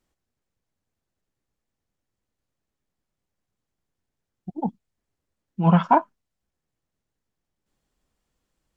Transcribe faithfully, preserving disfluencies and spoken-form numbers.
Uh, murah kah?